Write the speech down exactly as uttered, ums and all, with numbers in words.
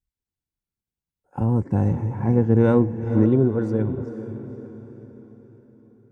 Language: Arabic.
اه، ده حاجة غريبة أوي، احنا ليه منبقاش زيهم بس؟